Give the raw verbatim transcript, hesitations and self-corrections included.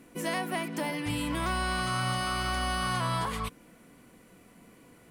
Se efecto el vino.